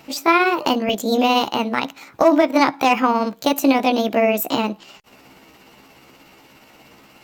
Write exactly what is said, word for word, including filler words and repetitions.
that and redeem it and like open up their home, get to know their neighbors, and